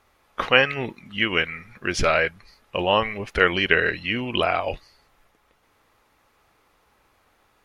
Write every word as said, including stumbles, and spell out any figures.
Quen Yuan reside, along with their leader Yu Lao.